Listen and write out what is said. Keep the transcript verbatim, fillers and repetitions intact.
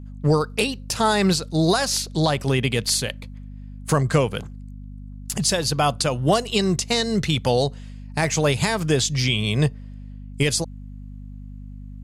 were eight times less likely to get sick from COVID. It says about uh, one in ten people actually have this gene. It's